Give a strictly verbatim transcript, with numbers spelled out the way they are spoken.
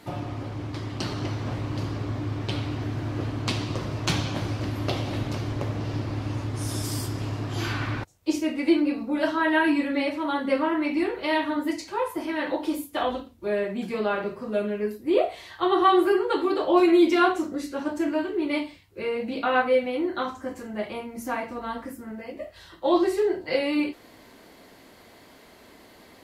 İşte dediğim gibi burada hala yürümeye falan devam ediyorum. Eğer Hamza çıkarsa hemen o kesiti alıp e, videolarda kullanırız diye. Ama Hamza'nın da burada oynayacağı tutmuştu. Hatırladım, yine e, bir A V M'nin alt katında, en müsait olan kısmındaydı. Oğluşun e,